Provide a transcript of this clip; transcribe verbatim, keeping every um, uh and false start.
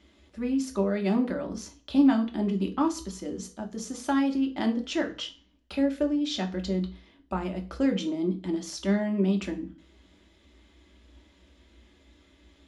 Three score young girls came out under the auspices of the Society and the Church, carefully shepherded by a clergyman and a stern matron.